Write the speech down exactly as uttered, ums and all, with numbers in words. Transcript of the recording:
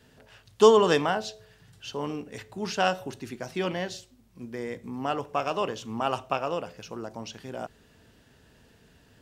Todo lo demás son excusas, justificaciones de malos pagadores, malas pagadoras, que son la consejera